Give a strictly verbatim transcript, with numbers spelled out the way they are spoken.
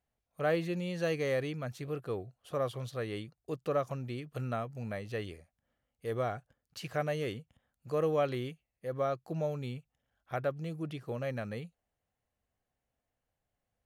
रायजोनि जायगायारि मानसिफोरखौ सरासनस्रायै उत्तराखंडी होनना बुंनाय जायो एबा थिखानायै गढ़वाली एबा कुमाऊनी, हादाबनि गुदिखौ नायनानै।